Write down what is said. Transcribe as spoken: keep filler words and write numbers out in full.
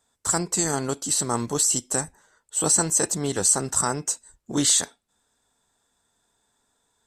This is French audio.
trente et un lotissement Beau Site, soixante-sept mille cent trente Wisches